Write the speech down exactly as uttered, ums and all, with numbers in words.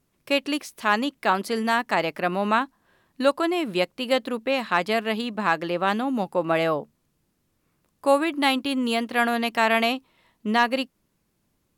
કેટલીક સ્થાનિક કાઉન્સિલના કાર્યક્રમોમાં લોકોને વ્યક્તિગત રૂપે હાજર રહી ભાગ લેવાનો મોકો મળ્યો. કોવિડ નાઇન્ટીન નિયંત્રણોને કારણે નાગરિક